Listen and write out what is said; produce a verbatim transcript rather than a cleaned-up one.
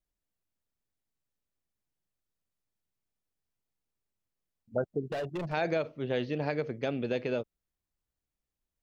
بس مش عايزين حاجة مش عايزين حاجة في الجنب ده كده.